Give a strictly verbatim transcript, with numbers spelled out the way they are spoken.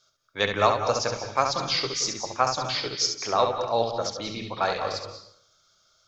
Wer glaubt, dass der Verfassungsschutz die Verfassung schützt, glaubt auch, dass Babybrei aus